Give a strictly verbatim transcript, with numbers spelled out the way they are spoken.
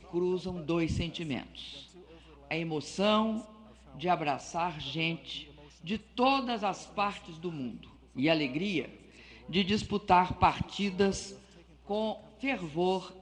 cruzam dois sentimentos. A emoção de abraçar gente de todas as partes do mundo e a alegria de disputar partidas com fervor